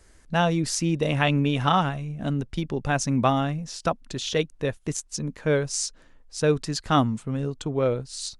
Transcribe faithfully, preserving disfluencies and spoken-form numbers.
Now you see they hang me high, and the people passing by stop to shake their fists in curse, so 'tis come from ill to worse.